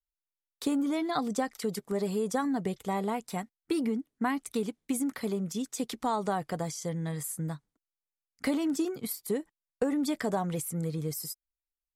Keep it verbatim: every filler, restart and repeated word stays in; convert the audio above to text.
Kendilerini alacak çocukları heyecanla beklerlerken bir gün Mert gelip bizim kalemciyi çekip aldı arkadaşlarının arasında. Kalemciğin üstü örümcek adam resimleriyle süslü.